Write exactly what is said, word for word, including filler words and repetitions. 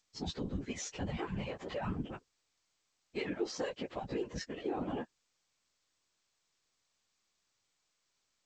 som stod och viskade hemligheter till andra. Är du då säker på att du inte skulle göra det?